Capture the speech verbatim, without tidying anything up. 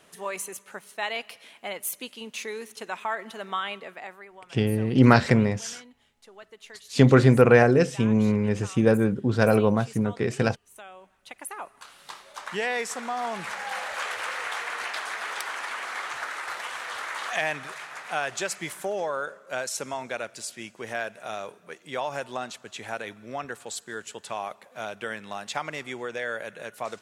voice is prophetic and it's speaking truth to the heart and to the mind of every woman. Que imágenes cien por ciento reales sin necesidad de usar algo más, sino que se las... So, check us out. Yay, Simone. And uh, just before uh, Simone got up to speak, we had, uh, you all had lunch, but you had a wonderful spiritual talk uh, during lunch. How many of you were there at, at Father